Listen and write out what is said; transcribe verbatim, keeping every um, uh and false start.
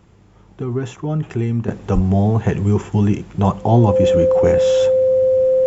The restaurant claimed that the mall had willfully ignored all of its requests.